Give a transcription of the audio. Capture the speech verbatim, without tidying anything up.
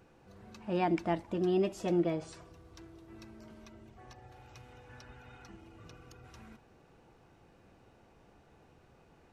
Ayan, thirty minutes yan guys.